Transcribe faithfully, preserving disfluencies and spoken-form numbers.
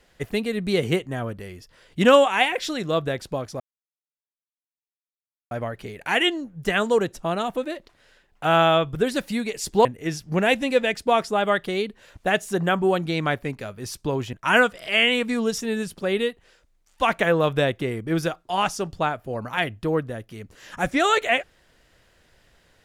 I think it'd be a hit nowadays. You know, I actually loved Xbox Live Arcade. I didn't download a ton off of it, uh, but there's a few. Get Splosion is when I think of Xbox Live Arcade, that's the number one game I think of is Splosion. I don't know if any of you listening to this played it. Fuck, I love that game. It was an awesome platformer. I adored that game. I feel like I,